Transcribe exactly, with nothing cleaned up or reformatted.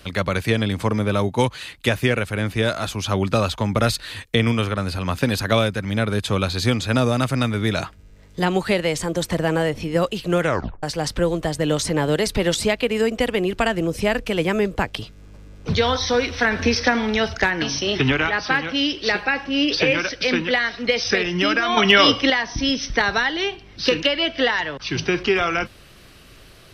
el que aparecía en el informe de la U C O, que hacía referencia a sus abultadas compras en unos grandes almacenes. Acaba de terminar, de hecho, la sesión. Senado, Ana Fernández Vila. La mujer de Santos Cerdán decidió ignorar las preguntas de los senadores, pero sí ha querido intervenir para denunciar que le llamen Paqui. Yo soy Francisca Muñoz Cano. Sí. Señora, la Paqui, señor, la Paqui señora, es en señor, plan despectivo y clasista, ¿vale? Sí. Que quede claro. Si usted quiere hablar...